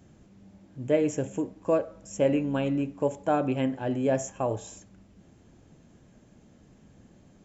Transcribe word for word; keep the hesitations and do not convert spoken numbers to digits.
there is a food court selling Maili Kofta behind Aliyah's house